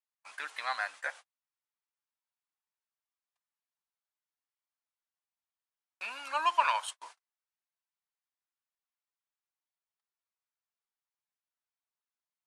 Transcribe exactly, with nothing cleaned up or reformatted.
ultimamente. Mm, non lo conosco.